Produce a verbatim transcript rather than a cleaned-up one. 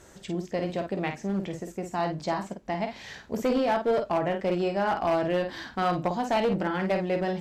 Choose करें जो आपके मैक्सिमम ड्रेसेस के साथ जा सकता है, उसे ही आप ऑर्डर करिएगा। और बहुत सारे ब्रांड अवेलेबल